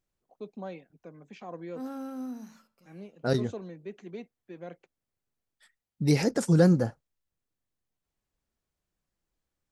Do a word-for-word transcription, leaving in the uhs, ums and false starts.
خطوط ميه، انت ما فيش عربيات. آه. يعني انت ايوه، بتوصل من بيت لبيت بمركب. دي حته في هولندا.